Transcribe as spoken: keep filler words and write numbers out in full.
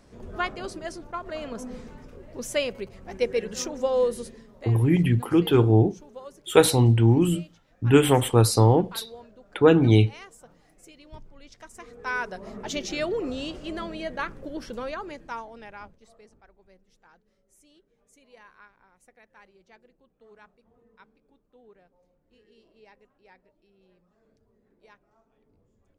Vai ter os mesmos problemas. Sempre vai ter períodos chuvosos. Rue du Clotereau, soixante-douze, deux cent soixante, Thoigné. Seria uma política acertada. A gente ia unir e não ia dar custo, não ia aumentar onerar a despesa para o governo do estado. Sim, seria a, a Secretaria de Agricultura, Apicultura e, e, e, a, e, a, e, e a